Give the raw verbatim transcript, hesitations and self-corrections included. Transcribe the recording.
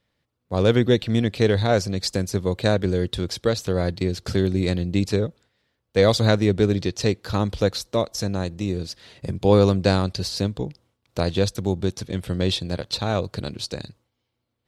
While every great communicator has an extensive vocabulary to express their ideas clearly and in detail, they also have the ability to take complex thoughts and ideas and boil them down to simple, digestible bits of information that a child can understand.